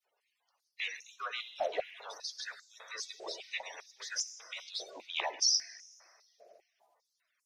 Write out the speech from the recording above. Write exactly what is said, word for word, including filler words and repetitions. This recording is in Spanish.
perdido en el diálogo de sus apuntes depositan en los asentamientos fluviales.